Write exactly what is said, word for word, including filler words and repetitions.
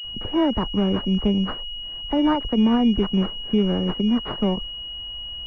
care about roads and things. They like the mine business heroes and that sort.